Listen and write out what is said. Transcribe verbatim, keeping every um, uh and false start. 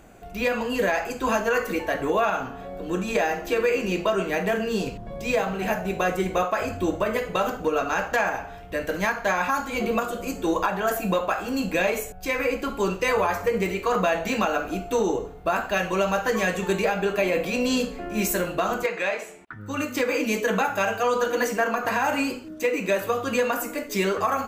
Dia mengira itu hanyalah cerita doang. Kemudian cewek ini baru nyadar nih. Dia melihat di bajai bapak itu banyak banget bola mata. Dan ternyata hantu yang dimaksud itu adalah si bapak ini guys. Cewek itu pun tewas dan jadi korban di malam itu. Bahkan bola matanya juga diambil kayak gini. Ih, serem banget ya guys. Kulit cewek ini terbakar kalau terkena sinar matahari. Jadi guys, waktu dia masih kecil, orang